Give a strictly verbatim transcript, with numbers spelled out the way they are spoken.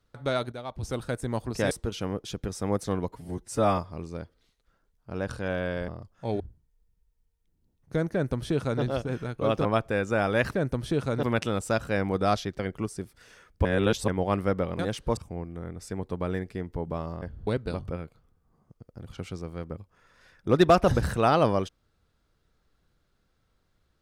בהגדרה פוסל חצי מהאוכלוסייה. כן, שפרסמו אצלנו בקבוצה על זה. על איך... כן, כן, תמשיך. לא, אתה אומרת, זה, על איך... כן, תמשיך. אני באמת לנסח מודעה שיותר אינקלוסיב. יש מורן ובר. יש פוסט, אנחנו נשים אותו בלינקים פה בפרק. אני חושב שזה ובר. לא דיברת בכלל, אבל...